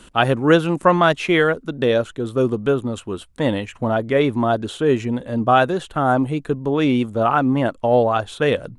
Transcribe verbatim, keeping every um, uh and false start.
I had risen from my chair at the desk as though the business was finished when I gave my decision, and by this time he could believe that I meant all I said.